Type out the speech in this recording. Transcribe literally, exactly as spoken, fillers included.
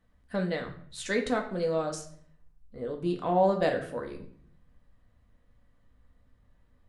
Come now, straight talk, Moneylaws. It'll be all the better for you.